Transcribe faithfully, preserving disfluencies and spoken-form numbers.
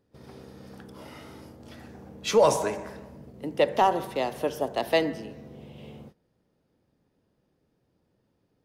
شو قصدك؟ انت بتعرف يا فرزة افندي